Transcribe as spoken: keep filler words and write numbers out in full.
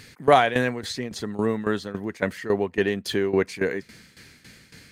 Right, and then we've seen some rumors, which I'm sure we'll get into, which uh,